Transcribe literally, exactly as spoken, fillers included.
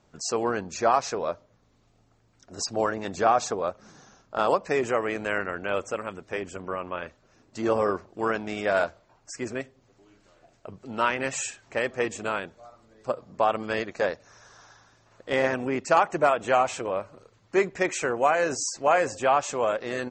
And so we're in Joshua this morning. In Joshua, uh, what page are we in there in our notes? I don't have the page number on my deal. Or we're in the, uh, excuse me, uh, nine-ish. Okay, page nine, P- bottom of eight. Okay, and we talked about Joshua. Big picture. Why is why is Joshua in